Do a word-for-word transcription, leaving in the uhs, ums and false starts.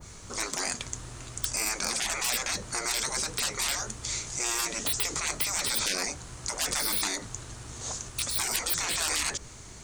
and brand. And um, I measured it. I measured it with a tape measure, and it's two point two inches high. The width is the same. So I'm just going to show you how.